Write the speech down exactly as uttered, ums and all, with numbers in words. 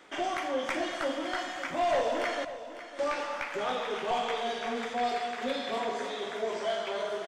Fourth takes the win, Paul Rick, but Jonathan Conley and twenty-five, Lynn Carlson in the fourth round.